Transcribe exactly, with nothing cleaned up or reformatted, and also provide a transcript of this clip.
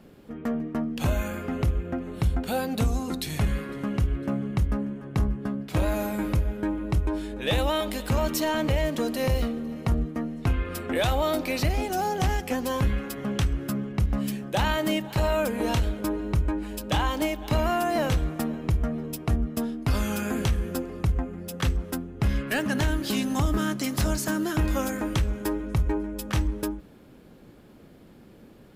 발판도 뒤 발 레왕 그 거차 낸도대 라왕 그 제로 라가나 다니 퍼야 다니 퍼야 펄 랑가남 힝오마 딘 털삼남 펄